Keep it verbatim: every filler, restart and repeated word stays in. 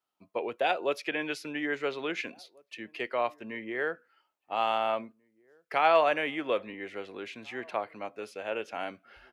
but with that, let's get into some New Year's resolutions to kick off the new year. Um, Kyle, I know you love New Year's resolutions. You were talking about this ahead of time.